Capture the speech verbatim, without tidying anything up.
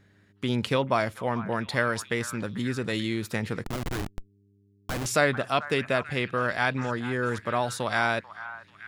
being killed by a foreign-born terrorist based on the visa they used to enter the country. I decided to update that paper, add more years, but also add